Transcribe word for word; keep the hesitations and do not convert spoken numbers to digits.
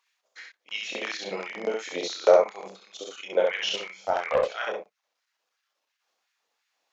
Wie viele Synonyme für die Zusammenkunft unzufriedener Menschen fallen euch ein?